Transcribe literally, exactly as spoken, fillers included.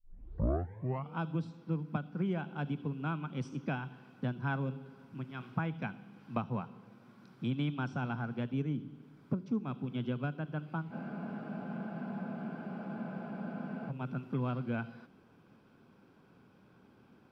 Wa Agus Nurpatria Adipurnama S I K dan Harun menyampaikan bahwa ini masalah harga diri, percuma punya jabatan dan pangkat, kehormatan keluarga